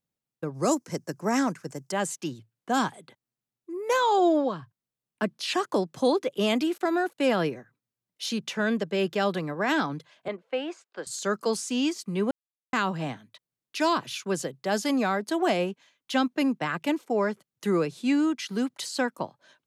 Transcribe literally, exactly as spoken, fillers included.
The rope hit the ground with a dusty thud. No! A chuckle pulled Andy from her failure. She turned the bay gelding around and faced the Circle C's newest cowhand. Josh was a dozen yards away, jumping back and forth through a huge looped circle,